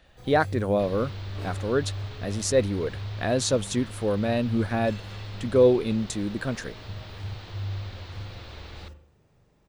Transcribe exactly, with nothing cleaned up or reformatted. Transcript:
He acted, however, afterwards, as he said he would, as substitute for a man who had to go into the country.